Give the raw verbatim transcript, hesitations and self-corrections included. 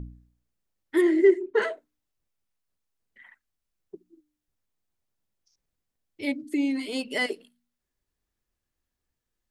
एक सीन एक